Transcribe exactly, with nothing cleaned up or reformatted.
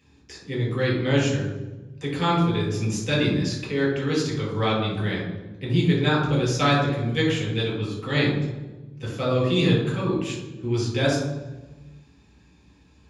in a great measure, the confidence and steadiness characteristic of Rodney Grant, and he could not put aside the conviction that it was Grant, the fellow he had coached, who was destined